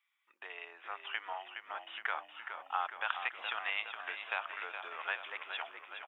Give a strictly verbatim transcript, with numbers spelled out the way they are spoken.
des instruments Motika à perfectionner le cercle de réflexion.